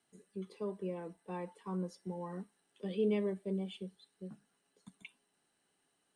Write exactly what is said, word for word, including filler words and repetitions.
Utopia by Thomas More, but he never finished it.